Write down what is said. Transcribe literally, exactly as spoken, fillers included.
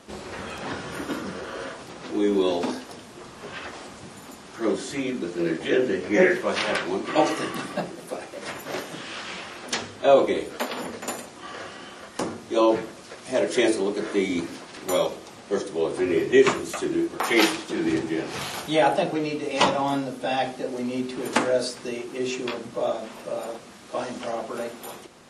we will proceed with an agenda here if I have one. Okay. Y'all had a chance to look at the, well, first of all, is any additions to the, or changes to the agenda? Yeah, I think we need to add on the fact that we need to address the issue of uh, uh, buying property.